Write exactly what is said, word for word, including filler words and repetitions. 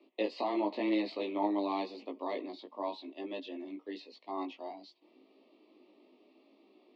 It simultaneously normalizes the brightness across an image and increases contrast.